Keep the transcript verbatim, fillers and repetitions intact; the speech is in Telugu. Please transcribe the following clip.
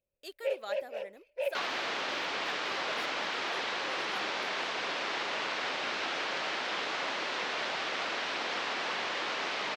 ఇక్కడి వాతావరణం సాధారణంగా తక్కువ వర్షపాతంతో కూడిన ఉంటుంది.